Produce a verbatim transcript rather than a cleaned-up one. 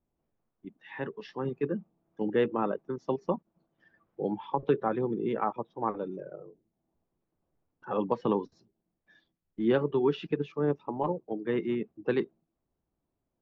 يتحرقوا شويه كده، تقوم جايب معلقتين صلصه، وقوم حاطط عليهم الايه، حاططهم على ال- على البصله والزيت، ياخدوا وش كده شويه يتحمروا، وقوم جاي ايه دلق